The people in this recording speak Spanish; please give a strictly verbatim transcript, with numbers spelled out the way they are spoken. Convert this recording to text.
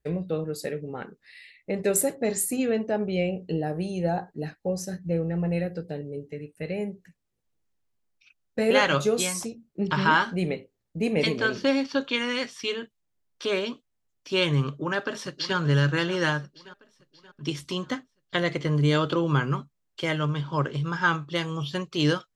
hacemos todos los seres humanos. Entonces perciben también la vida, las cosas de una manera totalmente diferente. Pero Claro, yo y en- sí, ujú, ajá. dime, dime, dime, dime. Entonces eso quiere decir que tienen una percepción de la realidad distinta a la que tendría otro humano, que a lo mejor es más amplia en un sentido